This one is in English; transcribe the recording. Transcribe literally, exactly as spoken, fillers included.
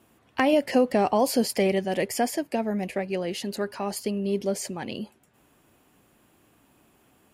Iacocca also stated that excessive government regulations were costing needless money.